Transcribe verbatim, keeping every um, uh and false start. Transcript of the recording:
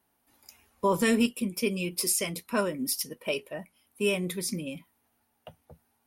Although he continued to send poems to the paper, the end was near.